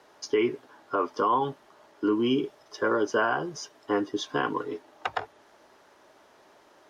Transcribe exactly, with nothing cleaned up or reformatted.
State of Don Luis Terrazas and his family.